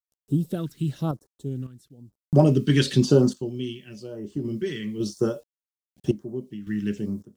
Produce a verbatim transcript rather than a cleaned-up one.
he felt he had to announce one. One of the biggest concerns for me as a human being was that people would be reliving the